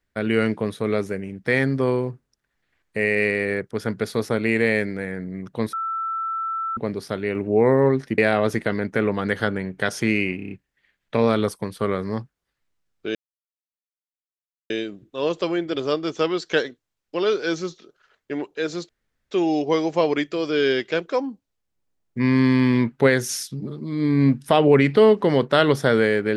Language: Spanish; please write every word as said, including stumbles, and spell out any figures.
Salió en consolas de Nintendo. Eh, pues empezó a salir en, en cons- cuando salió el World. Y ya básicamente lo manejan en casi todas las consolas, ¿no? Sí. Eh, no, está muy interesante. ¿Sabes qué? ¿Cuál es? ¿Ese es, ese es tu juego favorito de Capcom? Mm, pues mm, favorito como tal, o sea, de, del